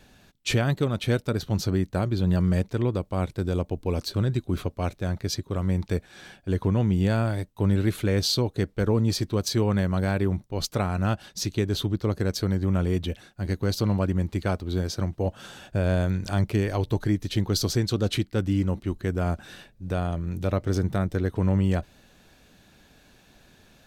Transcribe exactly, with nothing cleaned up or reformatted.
C'è anche una certa responsabilità, bisogna ammetterlo, da parte della popolazione, di cui fa parte anche sicuramente l'economia, con il riflesso che per ogni situazione magari un po' strana si chiede subito la creazione di una legge. Anche questo non va dimenticato, bisogna essere un po' eh, anche autocritici in questo senso, da cittadino più che da, da, da rappresentante dell'economia.